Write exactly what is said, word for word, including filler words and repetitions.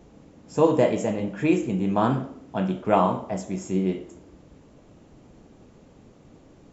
So there is an increase in demand on the ground as we see it.